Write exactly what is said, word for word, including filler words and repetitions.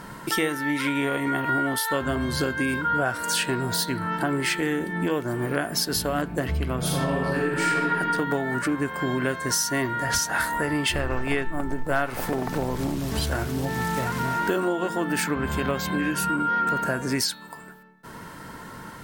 یکی از ویژگی‌های مرحوم استاد عموزادی وقت شناسی بود. همیشه یادمه رأس ساعت در کلاس‌ها حتی با وجود کهولت سن در سخت‌ترین شرایط مانده برف و بارون و سرما و گرما به موقع خودش رو به کلاس میرسون تا تدریس بکنه.